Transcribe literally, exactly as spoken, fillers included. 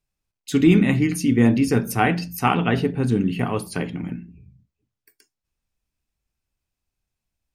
Zudem erhielt sie während dieser Zeit zahlreiche persönliche Auszeichnungen.